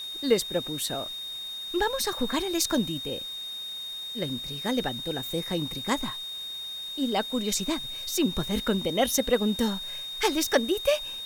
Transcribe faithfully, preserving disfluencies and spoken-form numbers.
Les propuso: «Vamos a jugar al escondite». La intriga levantó la ceja intrigada. Y la curiosidad, sin poder contenerse, preguntó: «¿Al escondite?